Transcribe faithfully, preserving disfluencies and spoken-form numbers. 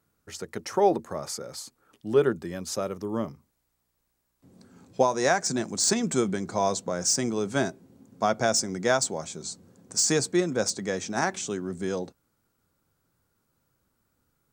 that control the process littered the inside of the room. While the accident would seem to have been caused by a single event, bypassing the gas washes, the C S B investigation actually revealed